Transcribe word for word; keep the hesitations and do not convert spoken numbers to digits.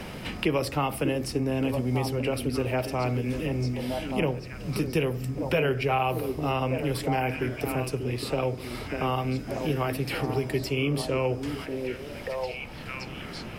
give us confidence. And then I think we made some adjustments at halftime and, and you know, did, did a better job, um, you know, schematically, defensively. So, um, you know, I think they're a really good team. So.